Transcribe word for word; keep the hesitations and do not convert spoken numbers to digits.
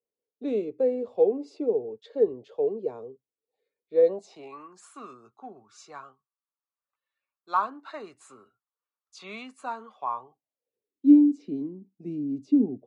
绿杯红袖衬重阳，人情似故乡。兰佩子，菊簪黄，殷勤礼旧